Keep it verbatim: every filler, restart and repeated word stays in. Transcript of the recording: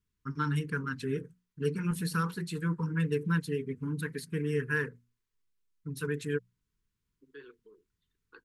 वरना नहीं करना चाहिए। लेकिन उस हिसाब से चीजों को हमें देखना चाहिए कि कौन सा किसके लिए है, उन सभी चीजों। बिल्कुल।